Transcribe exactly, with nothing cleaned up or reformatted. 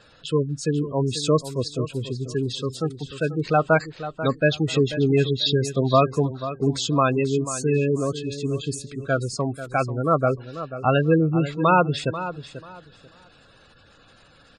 Szło o mistrzostwo, skończyło się wicemistrzostwem w poprzednich latach. No też musieliśmy mierzyć się z tą walką o utrzymanie, więc no oczywiście nie wszyscy piłkarze są w kadrze nadal, ale wielu z nich ma doświadczenie.